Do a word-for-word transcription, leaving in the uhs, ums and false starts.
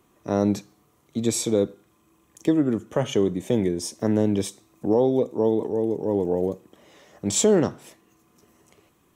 and you just sort of give it a bit of pressure with your fingers, and then just roll it, roll it, roll it, roll it, roll it, and sure enough,